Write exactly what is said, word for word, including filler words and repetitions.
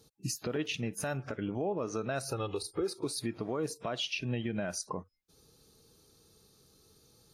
Історичний центр Львова занесено до списку світової спадщини ЮНЕСКО.